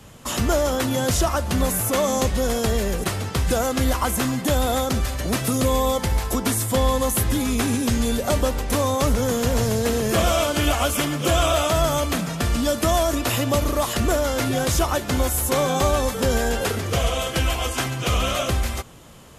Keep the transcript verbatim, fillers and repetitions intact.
رحمن يا شعبنا الصابر، دام العزم دام وتراب قدس فلسطين الأبد طاهر. دام العزم دام يا دار بحمى الرحمن يا شعبنا الصابر.